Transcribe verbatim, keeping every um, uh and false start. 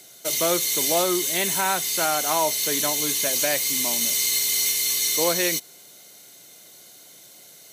both the low and high side off so you don't lose that vacuum on it. Go ahead and